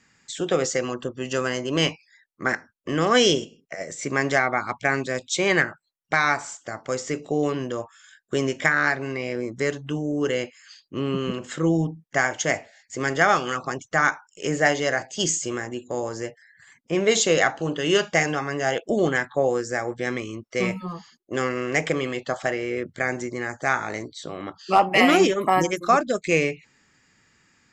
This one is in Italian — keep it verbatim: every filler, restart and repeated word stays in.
tu dove sei molto più giovane di me, ma noi eh, si mangiava a pranzo e a cena pasta, poi secondo, quindi carne, verdure, mm, frutta, cioè si mangiava una quantità esageratissima di cose. E invece, appunto, io tendo a mangiare una cosa, ovviamente, Mhm. non è che mi metto a fare pranzi di Natale, insomma. E Vabbè, noi, io mi infatti. ricordo che